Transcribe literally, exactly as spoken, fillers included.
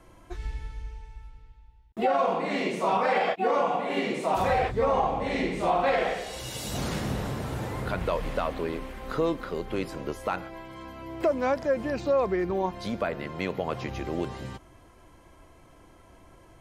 用力耍废，用力耍废，用力耍废。看到一大堆壳壳堆成的山，当然在这说没弄，几百年没有办法解决的问题。